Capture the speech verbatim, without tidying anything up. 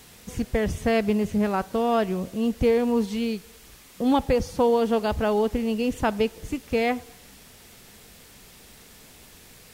Se percebe nesse relatório em termos de uma pessoa jogar para outra e ninguém saber sequer